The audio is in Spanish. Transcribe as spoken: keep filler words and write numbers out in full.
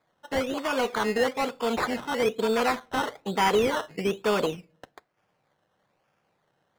Seguido lo cambió por consejo del primer actor Darío Vittori.